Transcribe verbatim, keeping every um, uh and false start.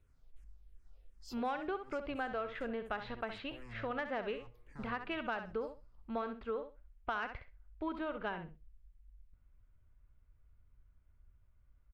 মণ্ডপ প্রতিমা দর্শনের পাশাপাশি শোনা যাবে ঢাকের বাদ্য, মন্ত্র, পাঠ, পুজোর গান।